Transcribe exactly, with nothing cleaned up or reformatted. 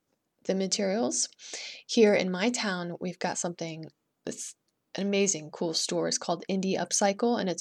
the materials. Here in my town, we've got something that's an amazing, cool store. It's called Indie Upcycle, and it's